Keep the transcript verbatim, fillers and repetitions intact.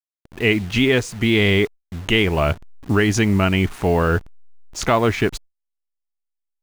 a G S B A gala raising money for scholarships